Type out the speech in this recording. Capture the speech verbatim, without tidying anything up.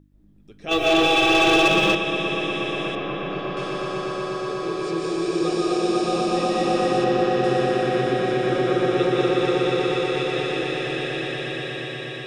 The cover.